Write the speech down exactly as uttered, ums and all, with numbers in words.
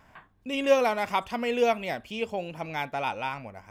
นี่เลือกแล้วนะครับถ้าไม่เลือกเนี่ยพี่คงทำงานตลาดล่างหมดนะครับ